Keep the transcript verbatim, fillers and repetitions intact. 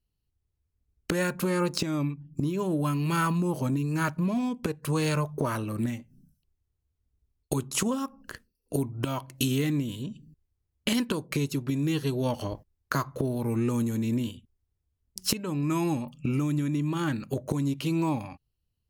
Pe atwero cam ni wang ma moko ni ngat mo pe twero kwalone. Ocwak odok iye ni ento keco bineki woko ka kuro lonyo ni ni. Ci dong nongo lonyo ni man okonyi ki ngo?